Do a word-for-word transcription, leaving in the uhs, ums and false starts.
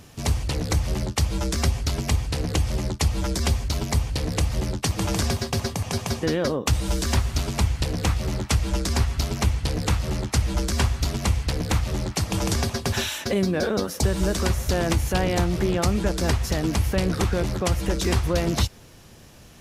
Dios. Immersed little sense, I am beyond the pretend. Faint hook across the chip winch.